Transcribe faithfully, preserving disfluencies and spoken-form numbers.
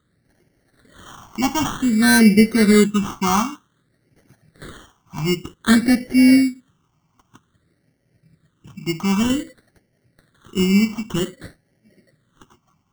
La partie réelle décorée au pourpoint, avec un tapis décoré et une étiquette.